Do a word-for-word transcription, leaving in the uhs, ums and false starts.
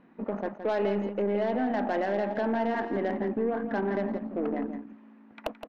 Los actuales heredaron la palabra cámara de las antiguas cámaras oscuras.